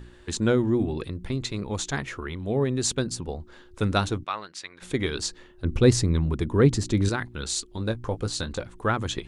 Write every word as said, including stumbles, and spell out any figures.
There is no rule in painting or statuary more indispensable than that of balancing the figures and placing them with the greatest exactness on their proper center of gravity.